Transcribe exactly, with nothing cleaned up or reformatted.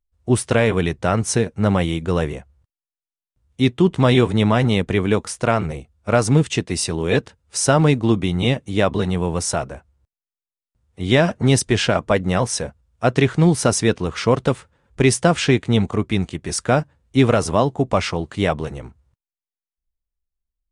устраивали танцы на моей голове. И тут мое внимание привлек странный, размывчатый силуэт в самой глубине яблоневого сада. Я не спеша поднялся, отряхнул со светлых шортов приставшие к ним крупинки песка и в развалку пошел к яблоням.